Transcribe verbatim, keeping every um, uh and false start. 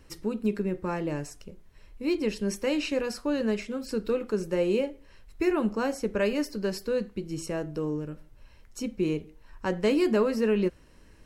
спутниками по Аляске. Видишь, настоящие расходы начнутся только с ДАЭ. В первом классе проезд туда стоит пятьдесят долларов. Теперь от ДАЭ до озера Ленор